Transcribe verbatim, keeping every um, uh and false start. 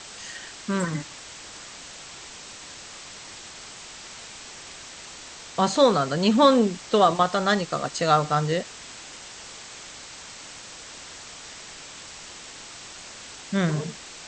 うん。あ、そうなんだ。日本とはまた何かが違う感じ？うん。